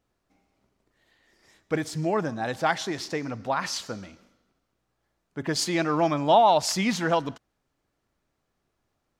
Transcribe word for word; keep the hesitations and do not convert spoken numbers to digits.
But it's more than that. It's actually a statement of blasphemy. Because, see, under Roman law, Caesar held the